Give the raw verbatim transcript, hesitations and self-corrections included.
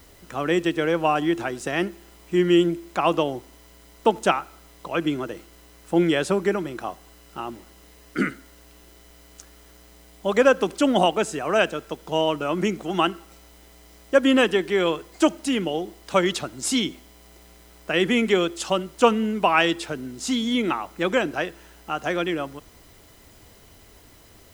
求你藉著你話語提醒、勸勉、教導、督責、改變我哋。奉耶穌基督名求，阿門。我記得讀中學嘅時候咧，就讀過兩篇古文，一篇咧就叫《燭之武退秦師》，第二篇叫《晉晉敗秦師伊淆》。有幾人睇啊？睇過呢兩本？